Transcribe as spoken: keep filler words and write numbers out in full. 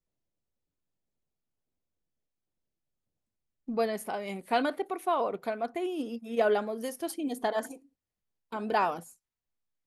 Bueno, está bien. Cálmate, por favor, cálmate y, y hablamos de esto sin estar así tan bravas.